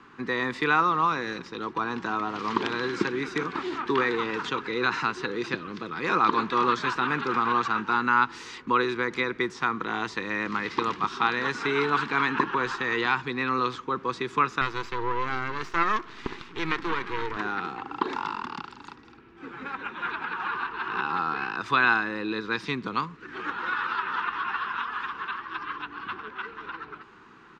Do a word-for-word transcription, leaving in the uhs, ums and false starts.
enfilado, ¿no? Eh, cero cuarenta para romper el servicio. Tuve hecho que ir al servicio de romper la viola con todos los estamentos, Manolo Santana, Boris Becker, Pete Sampras, eh, Maricelo Pajares, y lógicamente pues eh, ya vinieron los cuerpos y fuerzas de seguridad del Estado y me tuve que ir a, a, a, fuera del recinto, ¿no?